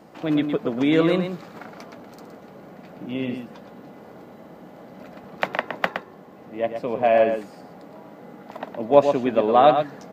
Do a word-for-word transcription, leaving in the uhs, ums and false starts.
when you put the wheel in, use the axle has a washer with a lug